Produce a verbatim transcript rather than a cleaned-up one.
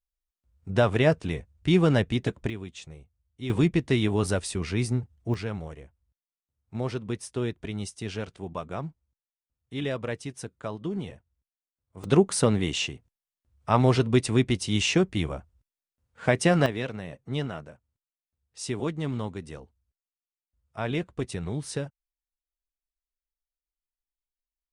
Да вряд ли, пиво напиток привычный, и выпито его за всю жизнь уже море. Может быть, стоит принести жертву богам? Или обратиться к колдунье? Вдруг сон вещий? А может быть, выпить еще пиво? Хотя, наверное, не надо. Сегодня много дел. Олег потянулся,